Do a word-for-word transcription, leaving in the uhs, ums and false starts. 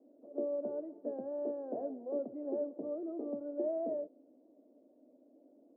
Hem vasil hem soyludur ne